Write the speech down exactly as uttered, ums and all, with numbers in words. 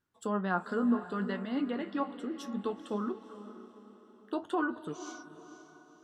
Doktor veya kadın doktor demeye gerek yoktur. Çünkü doktorluk doktorluktur.